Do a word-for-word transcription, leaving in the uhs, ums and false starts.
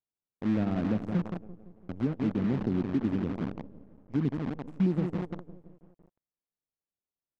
La, la faute vient également pour le fait des égarements. Je m'explique. Si les enfants